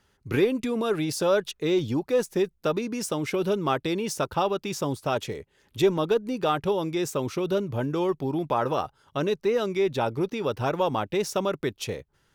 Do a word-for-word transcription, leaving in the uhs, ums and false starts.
Brain tumour research એ UK સ્થિત તબીબી સંશોધન માટેની સખાવતી સંસ્થા છે, જે મગજની ગાંઠો અંગે સંશોધન ભંડોળ પૂરું પાડવા અને તે અંગે જાગૃતિ વધારવા માટે સમર્પિત છે.